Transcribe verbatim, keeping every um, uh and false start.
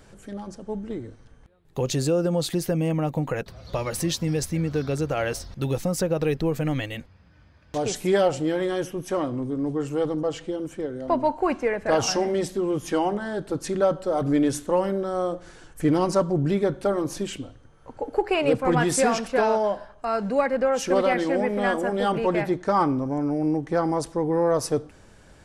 Financa publike. Koçi zgjodhi të mos fliste me emra konkret, pavarësisht investimit të gazetares, duke thënë se ka drejtuar fenomenin. Bashkia është njëri nga institucionet, nuk, nuk është vetëm bashkia në Fier. Po, po kujt i referohen? Ka shumë institucione të cilat administrojnë financa publike të rëndësishme. Ku, ku keni informacion që këto, duart e dorës për të jashtëm me financat publike? Unë jam politikan, unë nuk jam as prokuror as